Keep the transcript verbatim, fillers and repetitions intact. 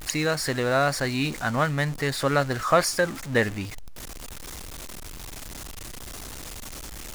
celebradas allí anualmente son las del Ulster Derby.